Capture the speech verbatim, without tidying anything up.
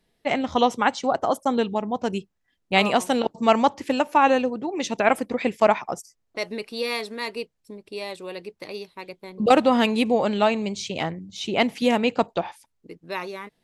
لان خلاص ما عادش وقت اصلا للمرمطه دي. يعني اه. اصلا لو اتمرمطت في اللفه على الهدوم مش هتعرفي تروحي الفرح اصلا. طب مكياج، ما جبت مكياج ولا جبت اي حاجة تانية؟ برضه هنجيبه اونلاين من شي ان. شي ان فيها ميك اب تحفه. بتباع يعني؟